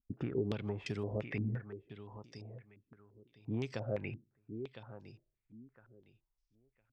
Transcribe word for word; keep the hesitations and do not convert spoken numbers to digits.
की उम्र में शुरू होती है में शुरू होती है ये कहानी ये कहानी ये कहानी